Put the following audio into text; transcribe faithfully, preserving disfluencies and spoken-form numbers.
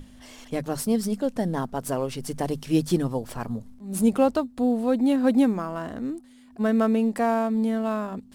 Jak vlastně vznikl ten nápad založit si tady květinovou farmu? Vzniklo to původně hodně malém. Moje maminka měla